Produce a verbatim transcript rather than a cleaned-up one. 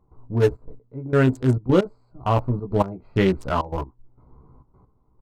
with Ignorance is Bliss off of the Blank Shades album.